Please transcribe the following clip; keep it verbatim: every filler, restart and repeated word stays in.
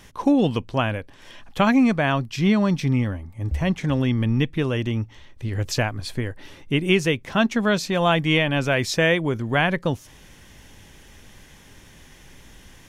cool the planet. I'm talking about geoengineering, intentionally manipulating the Earth's atmosphere. It is a controversial idea, and as I say, with radical